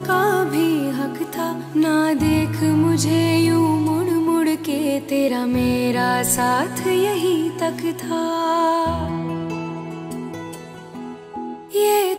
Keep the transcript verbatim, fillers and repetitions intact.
का भी हक था ना, देख मुझे यूं मुड़ मुड़ के, तेरा मेरा साथ यही तक था। ये